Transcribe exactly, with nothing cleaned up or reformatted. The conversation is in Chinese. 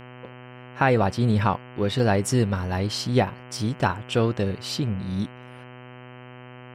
嗨，瓦基你好，我是来自马来西亚吉打州的信怡。